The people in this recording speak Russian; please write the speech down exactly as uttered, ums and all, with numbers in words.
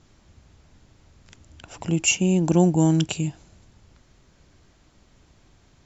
включи игру гонки